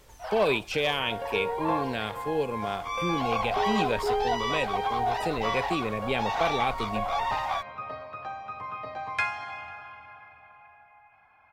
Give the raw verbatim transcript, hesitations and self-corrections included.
Poi c'è anche una forma più negativa, secondo me, delle connotazioni negative, ne abbiamo parlato, di